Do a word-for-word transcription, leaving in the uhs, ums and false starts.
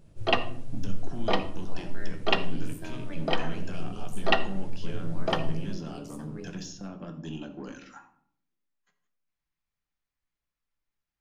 da cui potette apprendere che in verità aveva pochi anni e l'esato non interessava della guerra.